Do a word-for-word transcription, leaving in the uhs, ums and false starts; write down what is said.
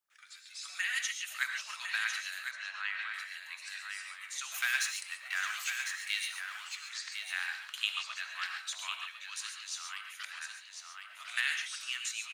Imagine if I just want to go back to that thing so fast that down fast is down that came up with that line on the spot that it wasn't designed for that. Imagine when the M C U